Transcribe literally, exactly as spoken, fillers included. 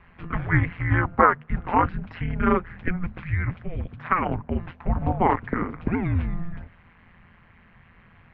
We're here back in Argentina in the beautiful town of Purmamarca.